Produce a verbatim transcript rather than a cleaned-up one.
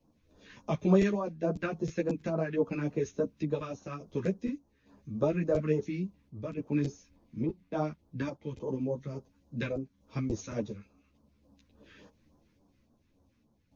Akkuma yeroo adda addaatti sagantaa raadiyoo kanaa keessatti gabaasaa turretti barri dabree fi barri kunis miidhaa daaktoota Oromoo irraa daran hammisaa jiran.